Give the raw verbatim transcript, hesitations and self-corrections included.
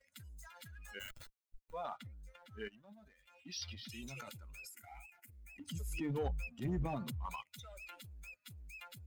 は、えー、今まで意識していなかったのですが、行きつけのゲイバーのママ、